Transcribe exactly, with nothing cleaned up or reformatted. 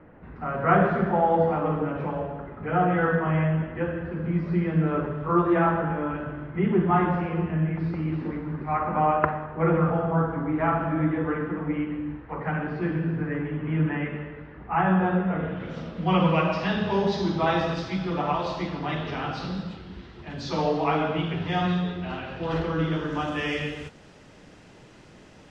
Uh, drive to Sioux Falls, I live in Mitchell, get on the airplane, get to D C in the early afternoon, meet with my team in D C so we can talk about what other homework do we have to do to get ready for the week, what kind of decisions do they need me to make. I am then a, one of about ten folks who advise the Speaker of the House, Speaker Mike Johnson, and so I would meet with him at four thirty every Monday.